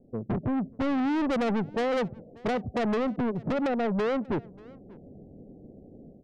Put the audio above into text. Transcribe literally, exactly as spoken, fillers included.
Tem, tem ido nas escolas praticamente semanalmente.